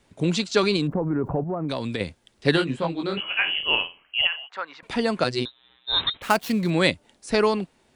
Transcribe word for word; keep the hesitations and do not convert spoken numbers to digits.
공식적인 인터뷰를 거부한 가운데 대전 유성구는 이천이십팔 년까지 타춘 규모의 새로운